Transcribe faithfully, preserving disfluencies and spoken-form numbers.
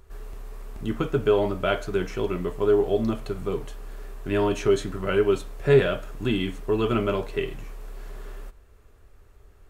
You put the bill on the backs of their children before they were old enough to vote, and the only choice you provided was pay up, leave, or live in a metal cage.